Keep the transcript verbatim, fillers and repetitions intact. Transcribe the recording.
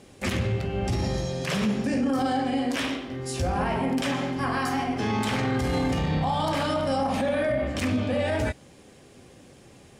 You've been running, trying to hide all of the hurt you buried.